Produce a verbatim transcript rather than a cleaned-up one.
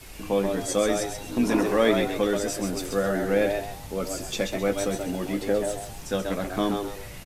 Quality size. Comes in a variety of colours. This one is Ferrari red. But check the website for more details. Celica dot com.